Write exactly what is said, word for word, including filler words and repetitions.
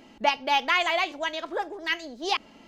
แดกแดกได้ไรได้ทุกวันนี้ก็เพื่อนคุณนั้นอีเหี้ย